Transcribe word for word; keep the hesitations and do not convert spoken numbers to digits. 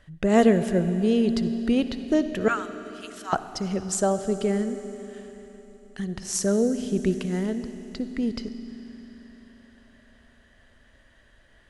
Better for me to beat the drum, he thought to himself again, and so he began to beat it.